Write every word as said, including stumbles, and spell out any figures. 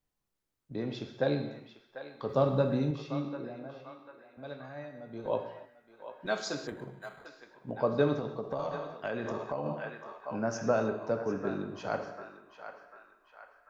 بيمشي في تلج، القطار ده بيمشي إلى ما لا نهاية ما بيقفش. نفس الفكرة، مقدمة القطار عائلة القوم، الناس بقى اللي بتاكل بالمش عارف